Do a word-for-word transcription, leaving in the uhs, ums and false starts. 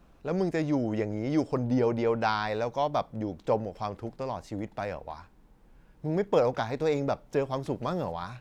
แล้วมึงจะอยู่อย่างนี้อยู่คนเดียวเดียวดายแล้วก็แบบอยู่จมกับความทุกข์ตลอดชีวิตไปเหรอวะมึงไม่เปิดโอกาสให้ตัวเองแบบเจอความสุขมั้งเหรอวะ